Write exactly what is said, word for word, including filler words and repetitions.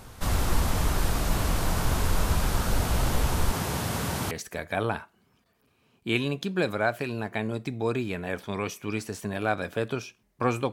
Καλά. Η ελληνική πλευρά θέλει να κάνει ό,τι μπορεί για να έρθουν Ρώσοι τουρίστες στην Ελλάδα εφέτος, προσδοκώντας